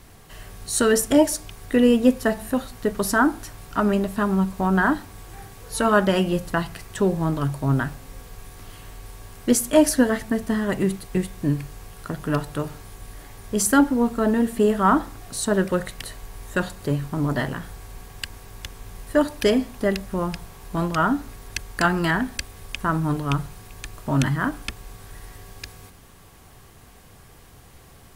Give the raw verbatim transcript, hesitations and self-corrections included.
Så hvis jeg skulle gitt vekk førti prosent av mine fem hundre kroner, så hadde jeg gitt vekk to hundre kroner. Hvis jeg skulle rekne dette her ut uten kalkulator, i stedet for å bruke null komma fire, så hadde jeg brukt førti hundredeler. førti delt på hundre ganger fem hundre kroner her.